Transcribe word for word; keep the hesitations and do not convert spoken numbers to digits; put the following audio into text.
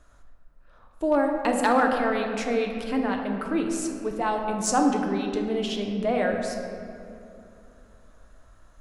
For, as our carrying trade cannot increase without in some degree diminishing theirs,